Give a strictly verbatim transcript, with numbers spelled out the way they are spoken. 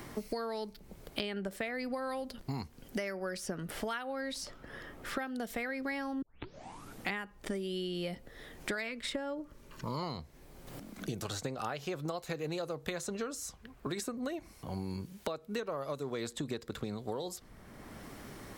world and the fairy world. Hmm. There were some flowers from the fairy realm at the drag show. Hmm. Interesting. I have not had any other passengers recently, um, but there are other ways to get between worlds.